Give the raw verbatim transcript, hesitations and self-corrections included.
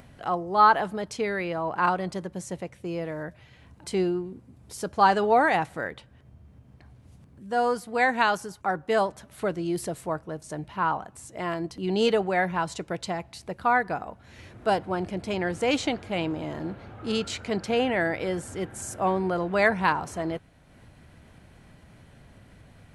a lot of material out into the Pacific Theater to supply the war effort. Those warehouses are built for the use of forklifts and pallets, and you need a warehouse to protect the cargo. But when containerization came in, each container is its own little warehouse, and it